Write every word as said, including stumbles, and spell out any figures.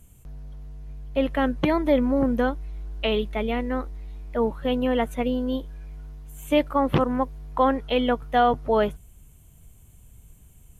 El campeón del mundo, el italiano Eugenio Lazzarini, se conformó con el octavo puesto.